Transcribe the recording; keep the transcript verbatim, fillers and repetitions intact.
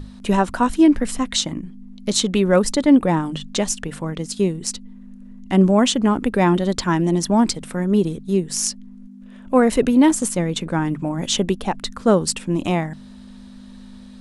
To have coffee in perfection, it should be roasted and ground just before it is used, and more should not be ground at a time than is wanted for immediate use. Or if it be necessary to grind more, it should be kept closed from the air.